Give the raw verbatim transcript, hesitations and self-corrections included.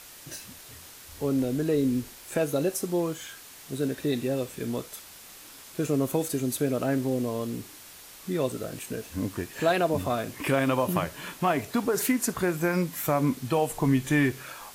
und äh, Millen Fest der Litzeburg sind eine kleine Jahre für Mod zwischen hundertfünfzig und zweihundert Einwohner und wie ist es ein Schnitt? Okay. Klein aber fein. Klein aber fein. Mike, du bist Vizepräsident vom Dorfkomitee